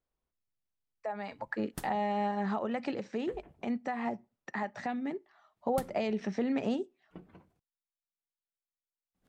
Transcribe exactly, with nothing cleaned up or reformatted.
تمام اوكي، أه هقول لك الإفيه. انت هت... هتخمن هو اتقال في فيلم ايه.